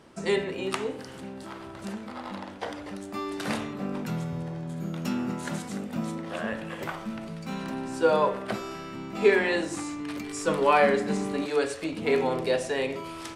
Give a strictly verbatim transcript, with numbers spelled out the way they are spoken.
And easy. Alright. So here is some wires. This is the U S B cable, I'm guessing.